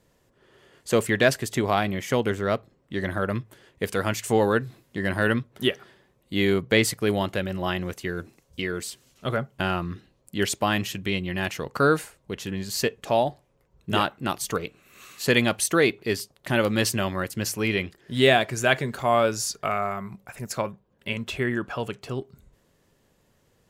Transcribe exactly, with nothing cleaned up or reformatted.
So if your desk is too high and your shoulders are up, you're going to hurt them. If they're hunched forward, you're going to hurt them. Yeah. You basically want them in line with your ears. Okay. Um, your spine should be in your natural curve, which means to sit tall, not yeah. not straight. Sitting up straight is kind of a misnomer. It's misleading. Yeah, because that can cause, um, I think it's called anterior pelvic tilt.